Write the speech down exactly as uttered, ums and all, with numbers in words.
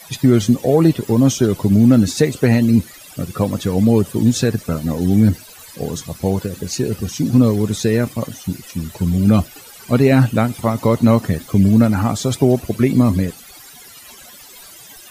Styrelsen årligt undersøger kommunernes sagsbehandling, når det kommer til området for udsatte børn og unge. Årets rapport er baseret på syv hundrede og otte sager fra syvogtyve kommuner. Og det er langt fra godt nok, at kommunerne har så store problemer med